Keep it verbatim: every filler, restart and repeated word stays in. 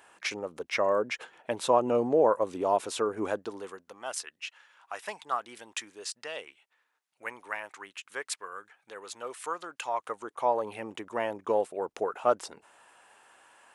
of the charge and saw no more of the officer who had delivered the message, I think not even to this day. When Grant reached Vicksburg, there was no further talk of recalling him to Grand Gulf or Port Hudson.